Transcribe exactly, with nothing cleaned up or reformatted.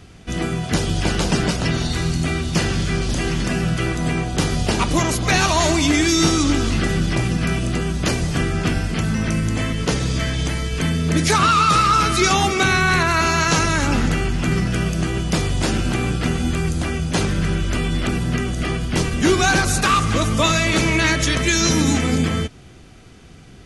I put a spell on you because you're mine. You better stop the thing that you do.